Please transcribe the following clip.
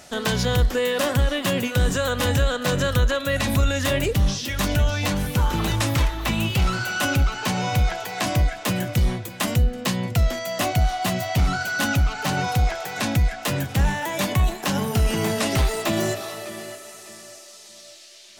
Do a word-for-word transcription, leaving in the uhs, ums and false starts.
नशा तेरा हर घड़ी न जा न जा न जा न जा मेरी फुल जड़ी